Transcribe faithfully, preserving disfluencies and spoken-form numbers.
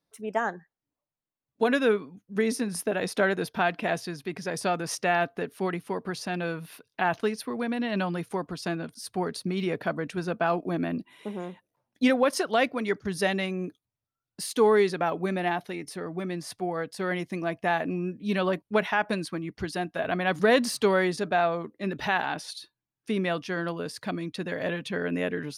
to be done. One of the reasons that I started this podcast is because I saw the stat that forty-four percent of athletes were women and only four percent of sports media coverage was about women. Mm-hmm. You know, what's it like when you're presenting stories about women athletes or women's sports or anything like that? And, you know, like what happens when you present that? I mean, I've read stories about in the past female journalists coming to their editor and the editor's